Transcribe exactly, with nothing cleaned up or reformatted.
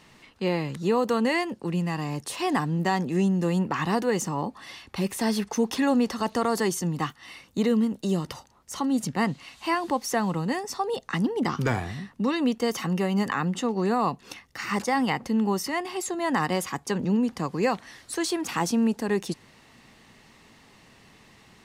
예, 이 오도는 우리나라의 최남단 유인도인 마라도에서 백사십구 킬로미터가 떨어져 있습니다. 이름은 이오도. 섬이지만 해양법상으로는 섬이 아닙니다. 네. 물 밑에 잠겨있는 암초고요. 가장 얕은 곳은 해수면 아래 사 점 육 미터고요. 수심 사십 미터를 기